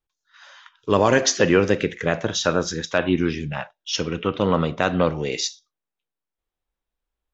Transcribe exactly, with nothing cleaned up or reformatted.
La vora exterior d'aquest cràter s'ha desgastat i erosionat, sobretot en la meitat nord-oest.